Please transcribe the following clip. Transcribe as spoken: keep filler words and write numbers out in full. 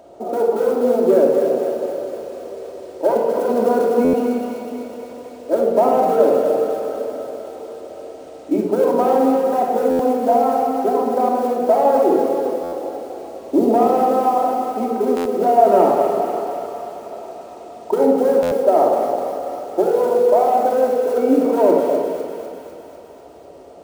compuesta por padres e hijos